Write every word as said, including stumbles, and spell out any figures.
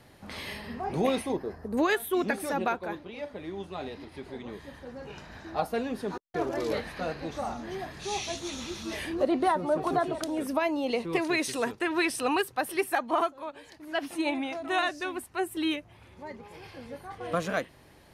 Двое суток. Двое суток мы собака. Мы приехали и узнали эту всю фигню. Остальным всем было. Ребят, мы все, куда все, только все. не звонили. Все, ты все, вышла, все, все. ты вышла. Мы спасли собаку со всеми. Да, да, мы спасли. Пожрать.